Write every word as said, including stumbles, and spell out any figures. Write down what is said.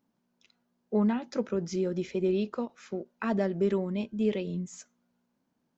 Un altro prozio di Federico fu Adalberone di Reims.